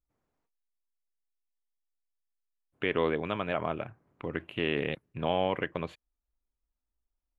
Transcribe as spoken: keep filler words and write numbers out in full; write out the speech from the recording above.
pero de una manera mala, porque no reconoce